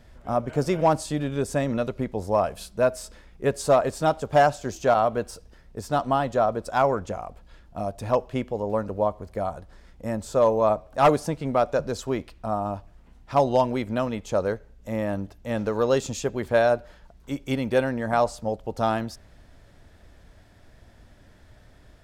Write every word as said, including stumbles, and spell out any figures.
uh, because He wants you to do the same in other people's lives. That's it's uh, it's not the pastor's job. It's it's not my job. It's our job uh, to help people to learn to walk with God. And so uh, I was thinking about that this week. Uh, how long we've known each other and and the relationship we've had, e- eating dinner in your house multiple times.